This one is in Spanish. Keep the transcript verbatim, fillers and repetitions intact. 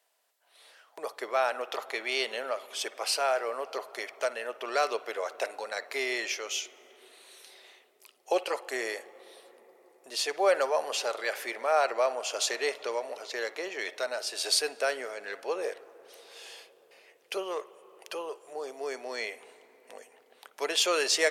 Unos que van, otros que vienen, unos que se pasaron, otros que están en otro lado, pero están con aquellos. Otros que dicen, bueno, vamos a reafirmar, vamos a hacer esto, vamos a hacer aquello, y están hace sesenta años en el poder. Todo, todo muy, muy, muy, muy. Por eso decía